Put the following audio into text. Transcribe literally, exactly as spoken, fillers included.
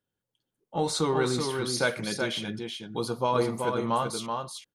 Also released also for released second, for second edition, edition was a volume, was a volume for the Monster. For the Monster.